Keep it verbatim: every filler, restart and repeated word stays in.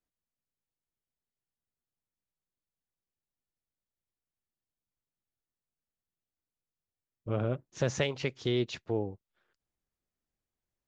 Aham. Você sente que, tipo,